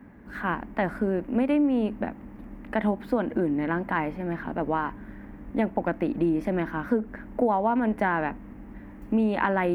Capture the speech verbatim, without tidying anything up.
ค่ะแต่คือไม่ได้มีแบบกระทบส่วนอื่นในร่างกายใช่ไหมคะแบบว่ายังปกติดีใช่ไหมคะคือกลัวว่ามันจะแบบมีอะไร